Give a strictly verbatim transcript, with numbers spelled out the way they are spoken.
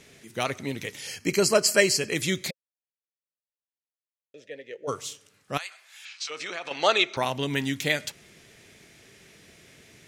You've got to communicate. Because let's face it, if you can't, it's going to get worse, right? So if you have a money problem and you can't